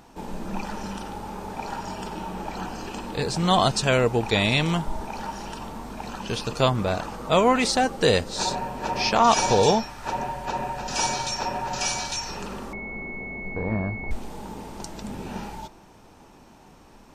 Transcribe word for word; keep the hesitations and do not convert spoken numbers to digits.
It's not a terrible game. Just the combat. I already said this. Sharp Paul.